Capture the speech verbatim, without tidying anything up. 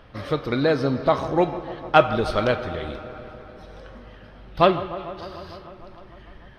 الفطر لازم تخرج قبل صلاة العيد. طيب